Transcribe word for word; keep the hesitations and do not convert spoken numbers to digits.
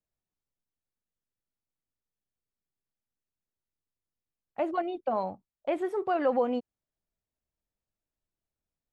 Es bonito. Ese es un pueblo bonito.